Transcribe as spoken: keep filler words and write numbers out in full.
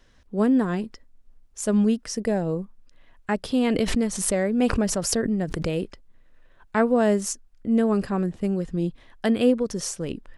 One night, some weeks ago, I can, if necessary, make myself certain of the date, I was, no uncommon thing with me, unable to sleep.